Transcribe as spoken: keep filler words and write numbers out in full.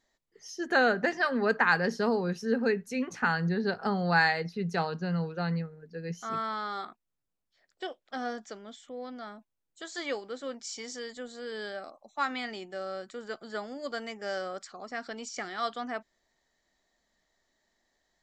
是的，但是我打的时候，我是会经常就是摁 Y 去矫正的，我不知道你有没有这个习惯。啊，就呃，怎么说呢？就是有的时候其实就是画面里的，就是人人物的那个朝向和你想要的状态